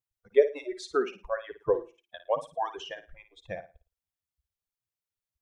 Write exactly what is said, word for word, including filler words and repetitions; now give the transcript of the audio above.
Again the excursion party approached, and once more the champagne was tapped.